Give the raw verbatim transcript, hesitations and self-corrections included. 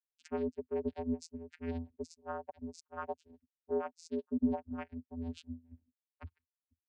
Trying to build awareness in the community is love and strategy. Let's see if we can get more information.